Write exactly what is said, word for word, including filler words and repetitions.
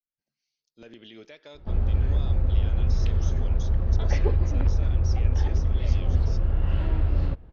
La biblioteca continua ampliant els seus fons, especialitzant-se en ciències religioses.